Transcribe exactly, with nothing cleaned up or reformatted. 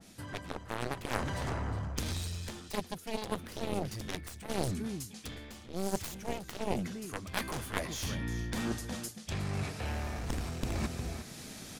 Take the feel of clean to the extreme. Extreme Clean from Aquafresh.